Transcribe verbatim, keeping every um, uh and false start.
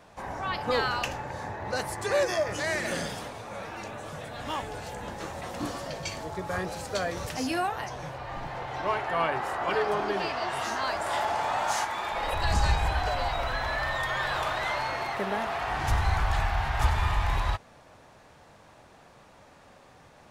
Right cool. now. Let's do this! Yeah. Come on. Looking bound to stay. Are you alright? Right, guys. Only one minute. Nice. Let's go, guys. Good luck.